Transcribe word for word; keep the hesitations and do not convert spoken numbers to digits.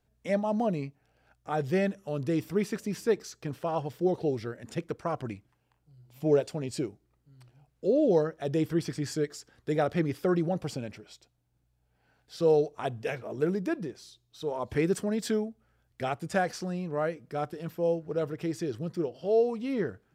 and my money, I then on day three sixty-six can file for foreclosure and take the property for that twenty-two. Mm-hmm. Or at day three sixty-six, they got to pay me thirty-one percent interest. So I, I literally did this. So I paid the twenty-two, got the tax lien, right? Got the info, whatever the case is. Went through the whole year,